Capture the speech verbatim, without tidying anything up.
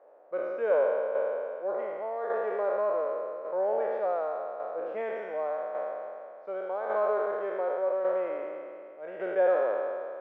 But still, working hard to give my mother, her only child, a chance in life, so that my mother could give my brother and me an even better life.